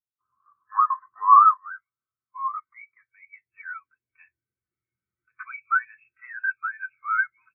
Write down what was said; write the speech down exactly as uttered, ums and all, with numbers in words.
On a peak at make it zero, but between minus ten and minus five, most